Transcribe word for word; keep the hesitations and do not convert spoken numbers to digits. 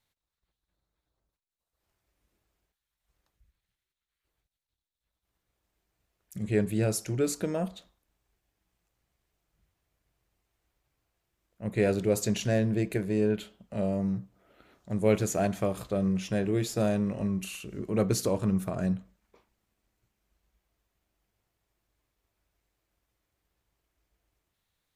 Okay, und wie hast du das gemacht? Okay, also du hast den schnellen Weg gewählt, ähm, und wolltest einfach dann schnell durch sein und oder bist du auch in einem Verein?